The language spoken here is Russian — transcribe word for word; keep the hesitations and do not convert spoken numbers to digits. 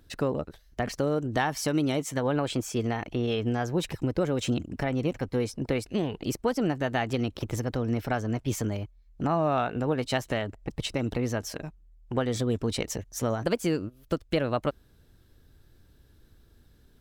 школу. Так что, да, все меняется довольно очень сильно. И на озвучках мы тоже очень крайне редко, то есть, то есть ну, используем иногда, да, отдельные какие-то заготовленные фразы, написанные, но довольно часто предпочитаем импровизацию. Более живые, получается, слова. Давайте тут первый вопрос.